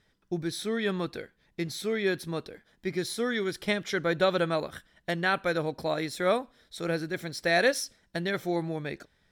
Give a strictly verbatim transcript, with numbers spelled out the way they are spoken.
Ubesurya mutter. In Surya it's mutter. Because Surya was captured by David HaMelech and not by the whole Klal Yisrael, so it has a different status, and therefore more make.